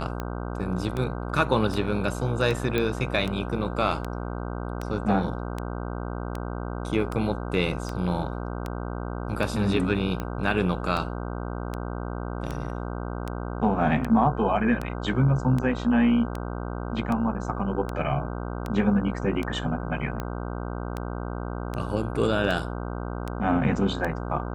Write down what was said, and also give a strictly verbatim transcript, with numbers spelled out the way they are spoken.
自分過去の自分が存在する世界に行くのか、それとも記憶持ってその昔の自分になるのか、うん、そうだね。まああとはあれだよね、自分が存在しない時間まで遡ったら自分の肉体で行くしかなくなるよね。あ、本当だな。あの江戸時代とか